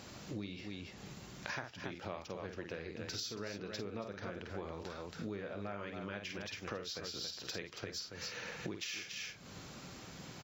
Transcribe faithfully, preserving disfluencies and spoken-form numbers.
we we have to be part of every day, and to surrender to another kind of world, we're allowing imaginative processes to take place, which